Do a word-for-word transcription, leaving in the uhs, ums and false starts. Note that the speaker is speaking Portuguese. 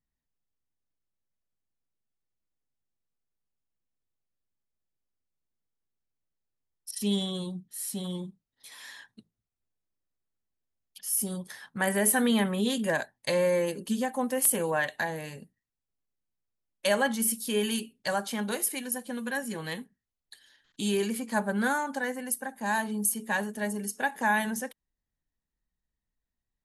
Sim, sim. Sim, mas essa minha amiga, é, o que que aconteceu? É, é, ela disse que ele, ela tinha dois filhos aqui no Brasil, né? E ele ficava, não, traz eles pra cá, a gente se casa, traz eles pra cá, e não sei o quê.